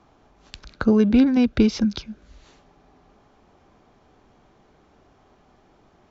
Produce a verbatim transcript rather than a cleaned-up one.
колыбельные песенки